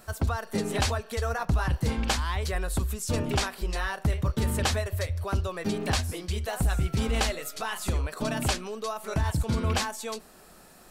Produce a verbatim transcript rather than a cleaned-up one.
partes y a cualquier hora parte. Ay, ya no es suficiente imaginarte, porque sé perfecto cuando meditas. Me invitas a vivir en el espacio, mejoras el mundo, afloras como una oración.